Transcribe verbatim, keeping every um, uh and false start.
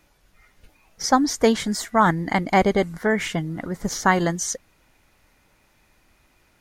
Some stations run an edited version with the silence.